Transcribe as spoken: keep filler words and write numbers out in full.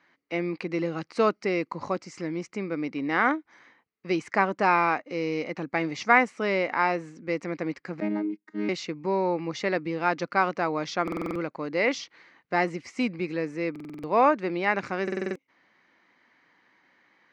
הם כדי לרצות כוחות אסלאמיסטים במדינה, והזכרת את אלפיים שבע עשרה, אז בעצם אתה מתכוון למקרה שבו מושל הבירה ג'קרטה הואשם בחילול הקודש, ואז הפסיד בגלל זה בבחירות, ומיד אחרי זה